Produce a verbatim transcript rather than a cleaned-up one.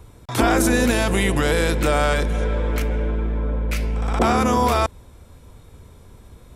Passing every red light, I know I